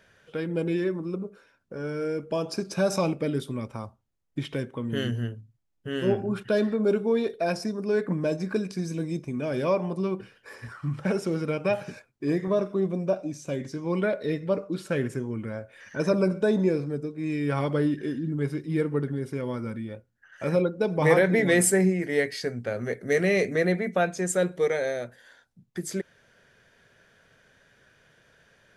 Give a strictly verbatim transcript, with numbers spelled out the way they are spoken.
Time मैंने ये मतलब अ, पाँच से छह साल पहले सुना था इस टाइप का हम्म। म्यूजिक। हम्म। तो हम्म। उस टाइम पे मेरे को ये ऐसी मतलब एक मैजिकल चीज लगी थी ना यार, मतलब मैं सोच रहा था एक बार कोई बंदा इस साइड से बोल रहा है, एक बार उस साइड से बोल रहा है। ऐसा लगता ही नहीं है उसमें तो कि हाँ भाई इनमें से ईयरबड में से आवाज आ रही है। ऐसा लगता है बाहर मेरा से भी आवाज। वैसे ही रिएक्शन था। मैं, मैंने मैंने भी पाँच छह साल पुरा पिछले